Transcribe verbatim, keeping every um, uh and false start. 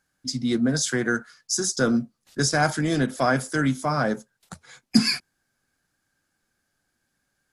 T D administrator system this afternoon at five thirty-five.